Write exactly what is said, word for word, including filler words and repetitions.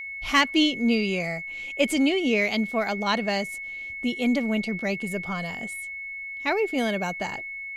Happy New Year! It's a new year, and for a lot of us, the end of winter break is upon us. How are we feeling about that?